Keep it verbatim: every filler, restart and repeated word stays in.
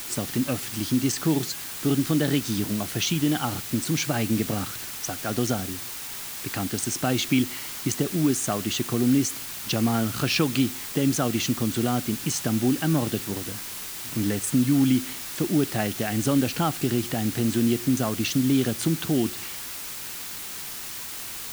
auf den öffentlichen Diskurs würden von der Regierung auf verschiedene Arten zum Schweigen gebracht, sagt Al-Dosari. Bekanntestes Beispiel ist der U S-saudische Kolumnist Jamal Khashoggi, der im saudischen Konsulat in Istanbul ermordet wurde. Im letzten Juli verurteilte ein Sonderstrafgericht einen pensionierten saudischen Lehrer zum Tod.